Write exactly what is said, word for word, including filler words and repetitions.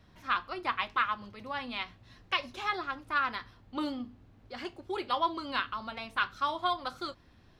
ถามก็ย้ายตามมึงไปด้วยไงกับอีกแค่ล้างจานอ่ะมึงอย่าให้กูพูดอีกแล้วว่ามึงอ่ะเอาแมลงสาบเข้าห้องแล้วคือ